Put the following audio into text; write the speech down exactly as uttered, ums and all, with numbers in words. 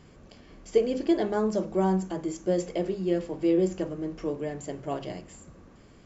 Significant amounts of grants are disbursed every year for various government programmes and projects